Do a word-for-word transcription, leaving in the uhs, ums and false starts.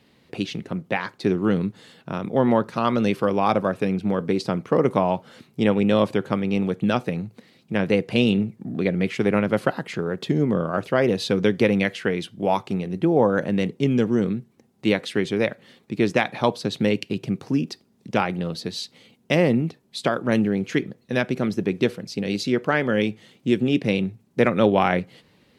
patient come back to the room, um, or more commonly for a lot of our things, more based on protocol, you know, we know if they're coming in with nothing, you know, if they have pain, we got to make sure they don't have a fracture, or a tumor, or arthritis. So they're getting x-rays walking in the door, and then in the room, the x-rays are there, because that helps us make a complete diagnosis and start rendering treatment. And that becomes the big difference. You know, you see your primary, you have knee pain, they don't know why.